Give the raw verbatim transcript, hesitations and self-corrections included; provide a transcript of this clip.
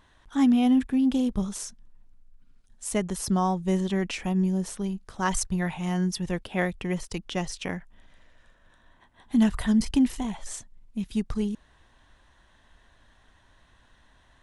"I'm Anne of Green Gables," said the small visitor tremulously, clasping her hands with her characteristic gesture. "And I've come to confess, if you please."